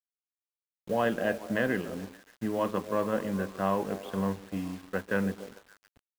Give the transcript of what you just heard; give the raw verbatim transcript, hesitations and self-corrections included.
While at Maryland, he was a brother in the Tau Epsilon Phi fraternity.